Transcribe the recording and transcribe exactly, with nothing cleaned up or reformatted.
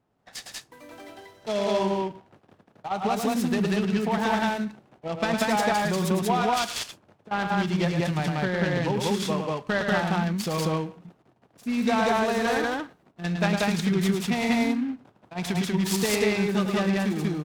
So, God's blessings and did beforehand. Well, thanks, thanks guys, those who watched. Time for me to get into my prayer devotion, well, prayer time. So, see you guys later. And thanks to you who came. Thanks to you who stayed until the end too.